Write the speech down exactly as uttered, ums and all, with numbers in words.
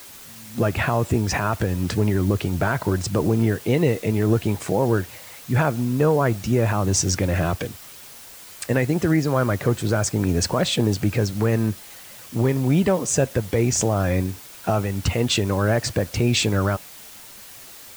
like how things happened when you're looking backwards. But when you're in it and you're looking forward, you have no idea how this is going to happen. And I think the reason why my coach was asking me this question is because when, when we don't set the baseline of intention or expectation around